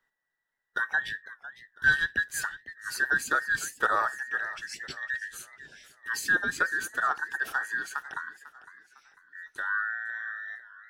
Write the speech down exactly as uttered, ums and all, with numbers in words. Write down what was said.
Você vai se adestrar, você vai se adestrar para fazer essa coisa.